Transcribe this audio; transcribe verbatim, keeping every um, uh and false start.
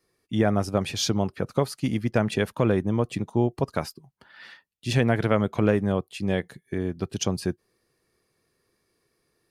Ja nazywam się Szymon Kwiatkowski i witam Cię w kolejnym odcinku podcastu. Dzisiaj nagrywamy kolejny odcinek dotyczący